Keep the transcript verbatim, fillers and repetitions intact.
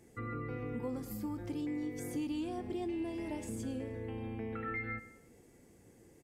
Голос утренний в серебряной росе